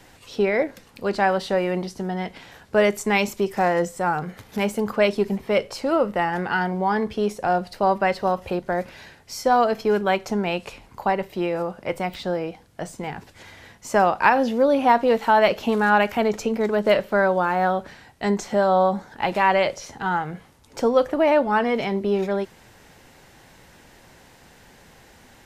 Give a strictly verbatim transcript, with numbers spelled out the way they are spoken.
here, which I will show you in just a minute. But it's nice because um, nice and quick. You can fit two of them on one piece of twelve by twelve paper. So if you would like to make quite a few, it's actually a snap. So I was really happy with how that came out. I kind of tinkered with it for a while until I got it um, to look the way I wanted and be really